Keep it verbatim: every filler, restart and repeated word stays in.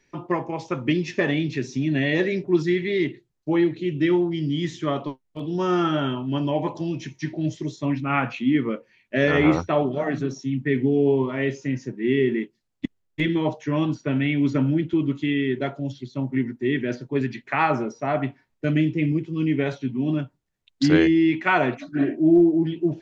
uma proposta bem diferente, assim, né? Ele, inclusive, foi o que deu início a toda uma, uma nova tipo de construção de narrativa. É, uhum. Star Wars, assim, pegou a essência dele. Game of Thrones também usa muito do que da construção que o livro teve, essa coisa de casa, sabe? Também tem muito no universo de Duna. Sim. E, cara, tipo, o, o,